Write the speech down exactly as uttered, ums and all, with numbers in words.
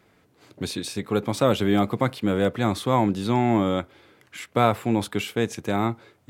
Mais c'est, c'est complètement ça. J'avais eu un copain qui m'avait appelé un soir en me disant euh, « je suis pas à fond dans ce que je fais, et cetera »